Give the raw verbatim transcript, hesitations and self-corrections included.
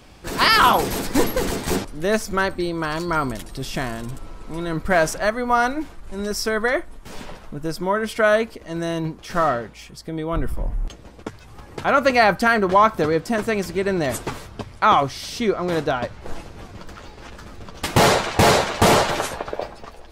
Ow! This might be my moment to shine. I'm gonna impress everyone in this server with this mortar strike and then charge. It's gonna be wonderful. I don't think I have time to walk there. We have ten seconds to get in there. Oh shoot, I'm gonna die.